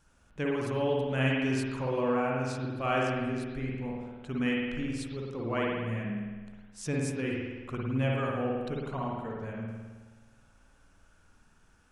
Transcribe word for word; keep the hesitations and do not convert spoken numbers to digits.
There was old Mangus Coloradus advising his people to make peace with the white men, since they could never hope to conquer them.